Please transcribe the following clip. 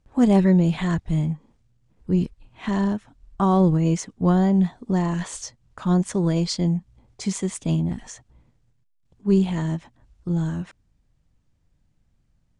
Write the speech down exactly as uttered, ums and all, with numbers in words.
Whatever may happen, we have always one last consolation to sustain us. We have love.